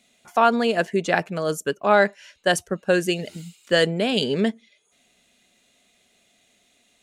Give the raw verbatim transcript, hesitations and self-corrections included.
fondly of who Jack and Elizabeth are, thus proposing the name